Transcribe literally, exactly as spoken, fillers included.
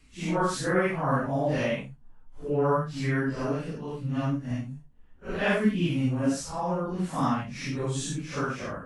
She works very hard all day, poor, dear, delicate-looking young thing, but every evening when it's tolerably fine, she goes to the churchyard